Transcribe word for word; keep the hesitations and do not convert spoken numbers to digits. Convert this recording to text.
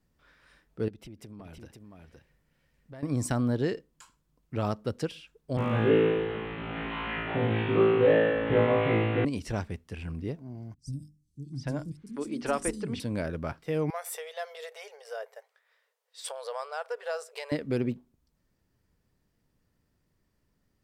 Böyle bir tweetim vardı. tweetim vardı. Ben insanları rahatlatır, onları itiraf ettiririm diye. Hmm. Sen bu itiraf ettirmişsin galiba. Teoman sevilen biri değil mi zaten? Son zamanlarda biraz gene böyle bir